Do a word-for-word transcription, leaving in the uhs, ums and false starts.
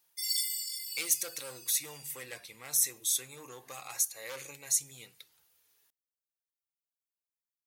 Esta traducción fue la que más se usó en Europa hasta el Renacimiento.